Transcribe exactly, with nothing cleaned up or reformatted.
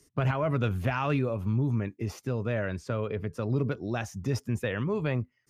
But however, the value of movement is still there. And so if it's a little bit less distance that you're moving,